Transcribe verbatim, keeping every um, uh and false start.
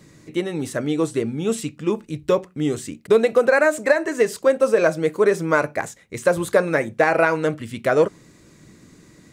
Tienen mis amigos de Music Club y Top Music, donde encontrarás grandes descuentos de las mejores marcas. ¿Estás buscando una guitarra, un amplificador